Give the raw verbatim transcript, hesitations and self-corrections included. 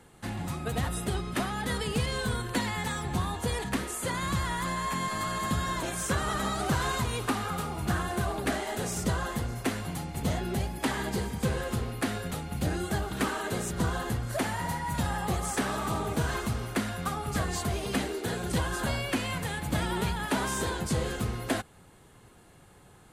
But that's the part of you that I want inside. It's alright, I know where to start. Let me guide you through, through the hardest part. It's alright, touch me in the dark, bring me closer to